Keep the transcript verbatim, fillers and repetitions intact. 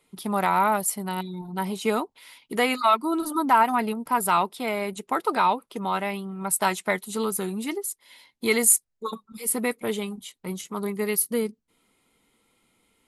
que morasse na, na região. E daí logo nos mandaram ali um casal que é de Portugal, que mora em uma cidade perto de Los Angeles, e eles vão receber pra gente. A gente mandou o endereço dele.